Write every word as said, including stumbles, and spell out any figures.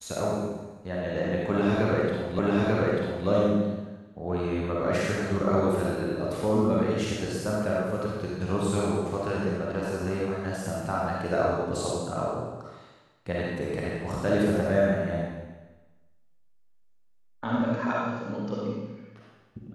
أوي، يعني لإن كل حاجة بقت كل حاجة بقت أونلاين، وما بقاش في حضور أوي، فالأطفال ما بقتش تستمتع بفترة الدراسة وفترة المدرسة زي ما إحنا استمتعنا كده أو اتبسطنا، أو كانت كانت مختلفة تماما يعني. عندك حق في النقطة دي.